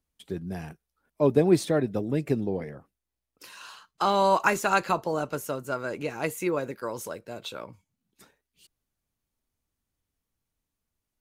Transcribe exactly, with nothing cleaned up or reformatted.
in that. Oh, then we started The Lincoln Lawyer. Oh, I saw a couple episodes of it. Yeah, I see why the girls like that show.